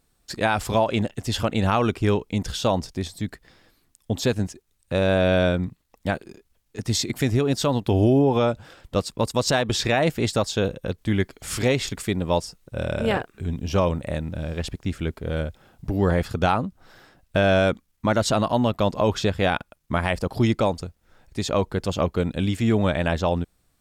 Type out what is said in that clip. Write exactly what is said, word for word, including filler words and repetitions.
Ja, vooral in, het is gewoon inhoudelijk heel interessant. Het is natuurlijk ontzettend... Uh, ja, het is, ik vind het heel interessant om te horen... dat wat, wat zij beschrijven is dat ze het natuurlijk vreselijk vinden... wat uh, ja. hun zoon en uh, respectievelijk uh, broer heeft gedaan. Uh, maar dat ze aan de andere kant ook zeggen... ja, maar hij heeft ook goede kanten. Het, is ook, het was ook een, een lieve jongen en hij zal nu